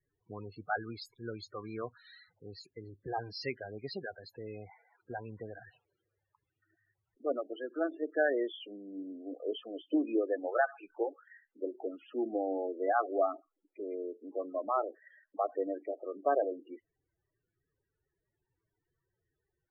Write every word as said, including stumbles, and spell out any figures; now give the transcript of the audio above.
municipal Luis Lois-Tobío es el Plan SECA. ¿De qué se trata este plan integral? Bueno, pues el Plan SECA es un, es un estudio demográfico del consumo de agua que Gondomar va a tener que afrontar a veinticinco